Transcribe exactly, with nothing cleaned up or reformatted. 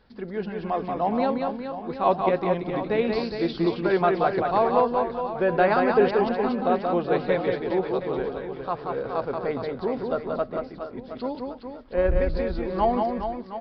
Distribution is multinomial. Without getting into details, this looks very much like a power law. The diameter is constant. That was the heaviest proof. That was a half, half a page proof. That, but it's, it's true. Uh, this is known